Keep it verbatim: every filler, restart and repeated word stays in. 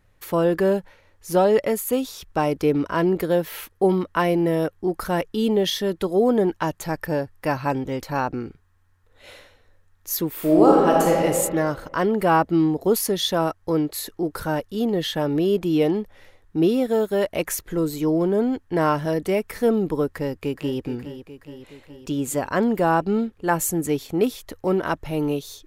Folge soll es sich bei dem Angriff um eine ukrainische Drohnenattacke gehandelt haben. Zuvor hatte es nach Angaben russischer und ukrainischer Medien mehrere Explosionen nahe der Krimbrücke gegeben. Diese Angaben lassen sich nicht unabhängig